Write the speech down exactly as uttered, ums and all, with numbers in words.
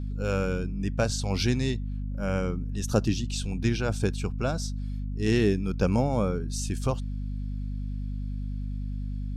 euh, n'est pas sans gêner euh, les stratégies qui sont déjà faites sur place, et notamment euh, s'efforce